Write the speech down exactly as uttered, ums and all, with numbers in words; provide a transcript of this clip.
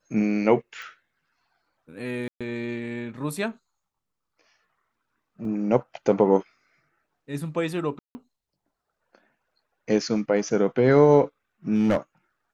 Nope. Eh, ¿Rusia? Nope, tampoco. ¿Es un país europeo? ¿Es un país europeo? No.